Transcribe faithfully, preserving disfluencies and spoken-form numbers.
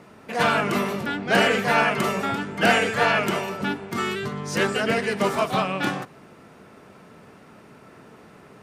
Americano, americano, americano, c'est un bien qui est ton papa.